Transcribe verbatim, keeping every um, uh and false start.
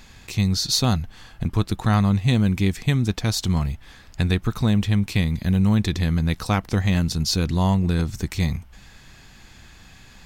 king's son, and put the crown on him, and gave him the testimony. And they proclaimed him king, and anointed him, and they clapped their hands, and said, Long live the king.